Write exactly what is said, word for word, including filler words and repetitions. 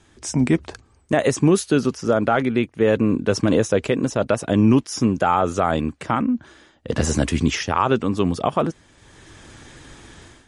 gibt? Ja, es musste sozusagen dargelegt werden, dass man erste Erkenntnis hat, dass ein Nutzen da sein kann. Dass es natürlich nicht schadet und so muss auch alles.